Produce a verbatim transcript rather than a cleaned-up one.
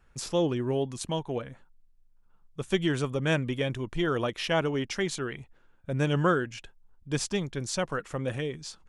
and slowly rolled the smoke away. The figures of the men began to appear like shadowy tracery, and then emerged, distinct and separate from the haze.